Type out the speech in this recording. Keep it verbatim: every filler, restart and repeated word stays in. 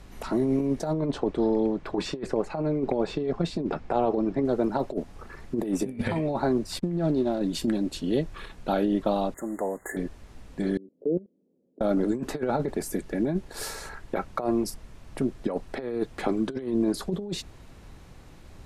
당장은 저도 도시에서 사는 것이 훨씬 낫다라고는 생각은 하고, 근데 이제 네. 향후 한 십 년이나 이십 년 뒤에 나이가 좀 더 늘고 그다음에 은퇴를 하게 됐을 때는 약간 좀 옆에 변두리에 있는 소도시